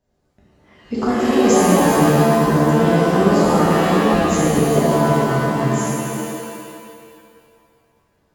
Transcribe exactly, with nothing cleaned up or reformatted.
We continuously update quality and follow our guidelines and data governance.